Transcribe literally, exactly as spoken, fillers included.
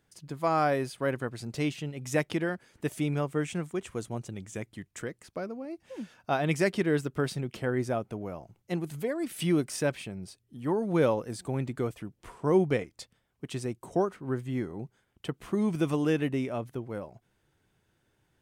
to devise right of representation, executor, the female version of which was once an executrix, by the way. Hmm. Uh, an executor is the person who carries out the will. And with very few exceptions, your will is going to go through probate, which is a court review to prove the validity of the will.